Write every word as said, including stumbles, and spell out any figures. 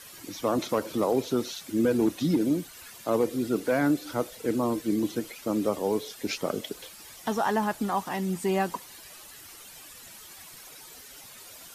Es waren zwar Klauses Melodien, aber diese Band hat immer die Musik dann daraus gestaltet. Also alle hatten auch einen sehr